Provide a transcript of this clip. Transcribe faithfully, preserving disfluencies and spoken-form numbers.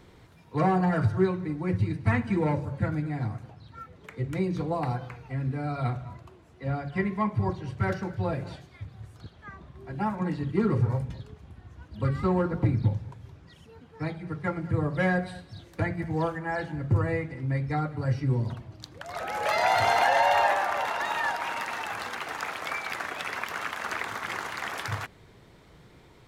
Laura and I are thrilled to be with you. Thank you all for coming out. It means a lot. And uh, uh, Kennebunkport's a special place. And not only is it beautiful, but so are the people. Thank you for coming to our events. Thank you for organizing the parade, and may God bless you all.